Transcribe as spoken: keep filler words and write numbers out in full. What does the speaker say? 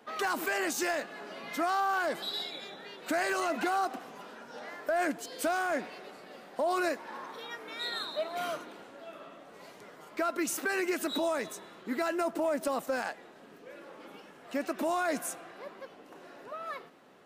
Now finish it! Drive! Cradle him, go! There, turn! Hold it! Guppy, spin and get some points! You got no points off that! Get the points!